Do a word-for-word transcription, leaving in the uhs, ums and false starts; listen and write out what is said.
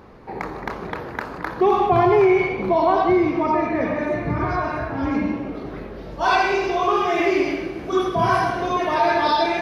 तो पानी बहुत ही इंपॉर्टेंट है, जैसे खाना पानी, और इन दोनों में ही कुछ पांच